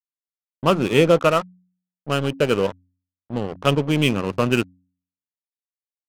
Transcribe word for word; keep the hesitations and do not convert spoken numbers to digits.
まず映画から、前も言ったけど、もう韓国移民がロサンゼルス